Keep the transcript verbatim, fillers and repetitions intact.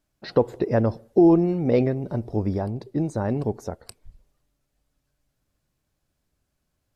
stopfte er noch Unmengen an Proviant in seinen Rucksack.